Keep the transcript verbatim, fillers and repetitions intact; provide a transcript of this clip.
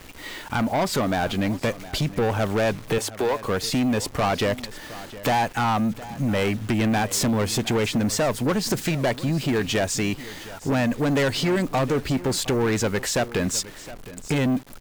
I'm also imagining that people have read this book or seen this project that um, may be in that similar situation themselves. What is the feedback you hear, Jesse, when when they're hearing other people's stories of acceptance in